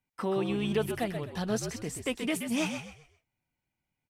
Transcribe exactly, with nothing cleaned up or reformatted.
こういう色使いも楽しくて素敵ですね。